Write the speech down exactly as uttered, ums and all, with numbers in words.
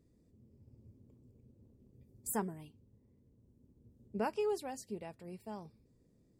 Summary. Bucky was rescued after he fell.